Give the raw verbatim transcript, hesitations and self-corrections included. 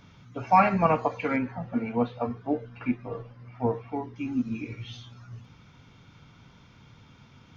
The Fine Manufacturing Company was a bookkeeper for fourteen years.